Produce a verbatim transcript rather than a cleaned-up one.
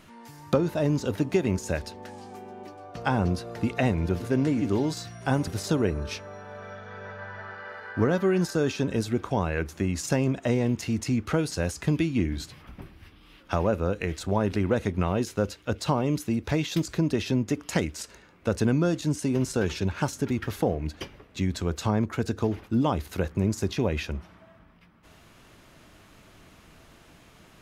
both ends of the giving set, and the end of the needles and the syringe. Wherever insertion is required, the same A N T T process can be used. However, it's widely recognized that at times the patient's condition dictates that an emergency insertion has to be performed due to a time-critical, life-threatening situation.